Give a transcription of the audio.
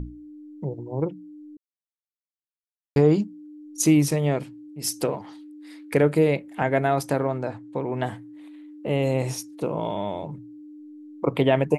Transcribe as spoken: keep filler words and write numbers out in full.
Amor. Ok. Sí, señor. Listo. Creo que ha ganado esta ronda por una. Esto, porque ya me tengo